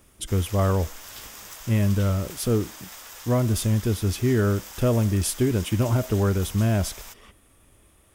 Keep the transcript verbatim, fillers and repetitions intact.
goes viral. And uh, so Ron DeSantis is here telling these students, you don't have to wear this mask.